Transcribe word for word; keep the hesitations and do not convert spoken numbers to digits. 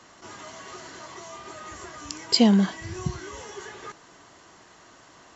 тема